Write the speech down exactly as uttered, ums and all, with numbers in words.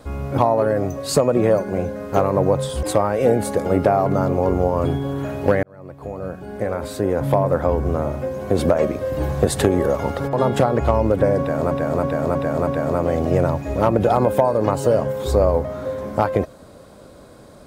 hollering, somebody help me, I don't know what's, so I instantly dialed nine one one, ran around the corner, and I see a father holding uh, his baby, his two-year-old. When I'm trying to calm the dad down, I'm down, I'm down, I'm down, I'm down, I mean, you know, I'm a, I'm a father myself, so I can